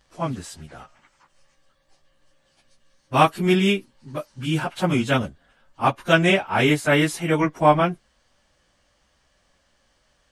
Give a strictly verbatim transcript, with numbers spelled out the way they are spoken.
포함됐습니다. 마크 밀리 미 합참의장은 아프간 내 아이에스아이의 세력을 포함한